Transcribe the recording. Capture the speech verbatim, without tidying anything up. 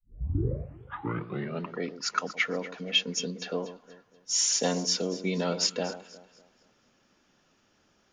Currently on great sculptural commissions until Sansoviano's death.